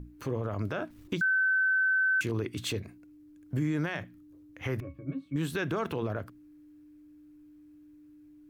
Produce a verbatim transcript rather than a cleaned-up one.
programda iki yılı için büyüme hedefimiz yüzde dört olarak